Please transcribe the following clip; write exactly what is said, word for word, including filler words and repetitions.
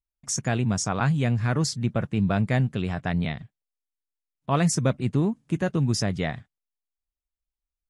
sekali masalah yang harus dipertimbangkan kelihatannya. Oleh sebab itu, kita tunggu saja.